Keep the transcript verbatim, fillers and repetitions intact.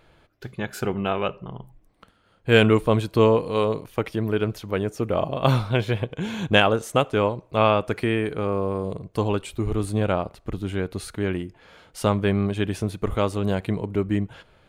tak nějak srovnávat, no. Já jen doufám, že to uh, fakt těm lidem třeba něco dá. že... Ne, ale snad jo. A taky uh, tohle čtu hrozně rád, protože je to skvělý. Sám vím, že když jsem si procházel nějakým obdobím,